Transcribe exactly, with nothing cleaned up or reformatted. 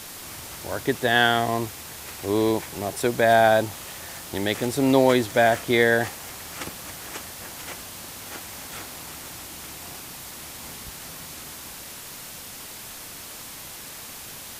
Work it down. Ooh, not so bad. You're making some noise back here.